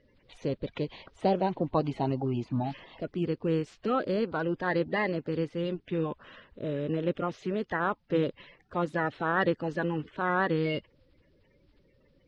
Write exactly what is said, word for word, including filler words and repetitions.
perché serve anche un po' di sano egoismo capire questo e valutare bene, per esempio eh, nelle prossime tappe cosa fare, cosa non fare.